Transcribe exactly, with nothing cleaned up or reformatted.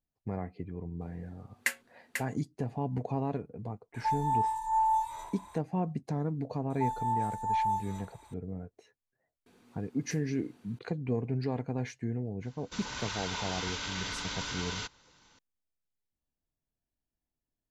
Merak ediyorum ben ya. Ben ilk defa bu kadar bak düşünün dur. İlk defa bir tane bu kadar yakın bir arkadaşım düğününe katılıyorum, evet. Hani üçüncü, dördüncü arkadaş düğünüm olacak ama ilk defa bu kadar yakın birisine katılıyorum.